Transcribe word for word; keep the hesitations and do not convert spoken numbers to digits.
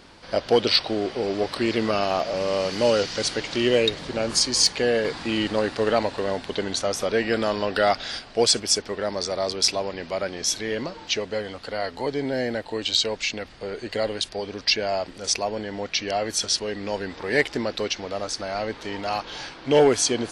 podršku u okvirima nove perspektive financijske i novih programa koje imamo putem Ministarstva regionalnog, posebice programa za razvoj Slavonije, Baranje i Srijema, će objavljeno kraja godine i na koji će se općine i gradovi s područja Slavonije moći javiti sa svojim novim projektima. To ćemo danas najaviti i na novoj sjednici